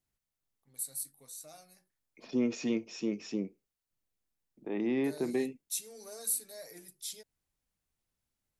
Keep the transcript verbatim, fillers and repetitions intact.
Começar a se coçar, né? Sim, sim, sim, sim. Daí Daí também. tinha um lance, né? Ele tinha